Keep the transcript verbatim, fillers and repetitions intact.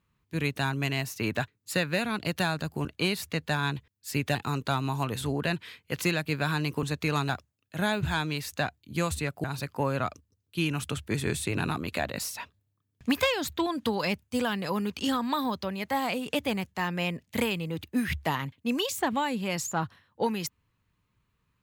pyritään menemään siitä sen verran etäältä, kun estetään sitä antaa mahdollisuuden. Että silläkin vähän niin kuin se tilanne räyhäämistä, jos ja kun se koira kiinnostus pysyy siinä namikädessä. Mitä jos tuntuu, että tilanne on nyt ihan mahdoton ja tämä ei etene tämä meidän treeni nyt yhtään, niin missä vaiheessa omista